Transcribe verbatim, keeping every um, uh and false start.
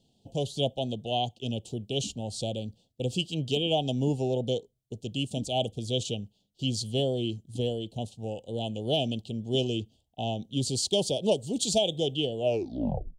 post it up on the block in a traditional setting. But if he can get it on the move a little bit with the defense out of position, he's very, very comfortable around the rim and can really um, use his skill set. And look, Vooch has had a good year, right?